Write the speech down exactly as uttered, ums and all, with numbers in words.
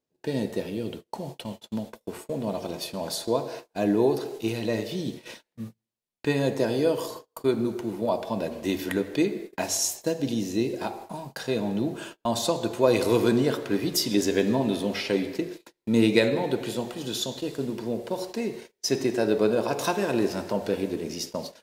paix intérieure, de contentement profond dans la relation à soi, à l'autre et à la vie. Paix intérieure que nous pouvons apprendre à développer, à stabiliser, à ancrer en nous, en sorte de pouvoir y revenir plus vite si les événements nous ont chahutés, mais également de plus en plus de sentir que nous pouvons porter cet état de bonheur à travers les intempéries de l'existence.